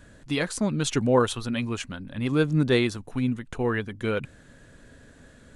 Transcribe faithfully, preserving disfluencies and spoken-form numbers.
The excellent Mister Morris was an Englishman, and he lived in the days of Queen Victoria the Good.